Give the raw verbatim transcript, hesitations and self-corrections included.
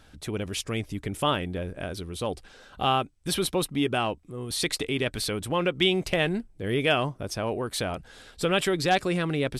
to whatever strength you can find uh, as a result. Uh, this was supposed to be about oh, six to eight episodes. Wound up being ten. There you go. That's how it works out. So I'm not sure exactly how many episodes